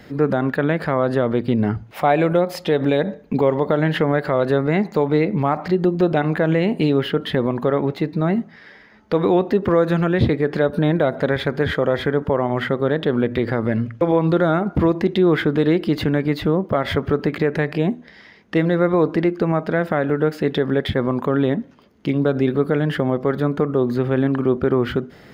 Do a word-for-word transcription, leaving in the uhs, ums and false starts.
কিন্তু দানকালে খাওয়া যাবে কি না। ফাইলোডক্স ট্যাবলেট গর্ভকালীন সময় খাওয়া যাবে, তবে মাতৃদুগ্ধ দানকালে এই ওষুধ সেবন করা উচিত নয়। তবে অতি প্রয়োজন হলে সেক্ষেত্রে আপনি ডাক্তারের সাথে সরাসরি পরামর্শ করে ট্যাবলেটটি খাবেন। তো বন্ধুরা, প্রতিটি ওষুধেরই কিছু না কিছু পার্শ্ব প্রতিক্রিয়া থাকে, তেমনিভাবে অতিরিক্ত মাত্রায় ফাইলোডক্স এই ট্যাবলেট সেবন করলে কিংবা দীর্ঘকালীন সময় পর্যন্ত ডক্সোভ্যালিন গ্রুপের ওষুধ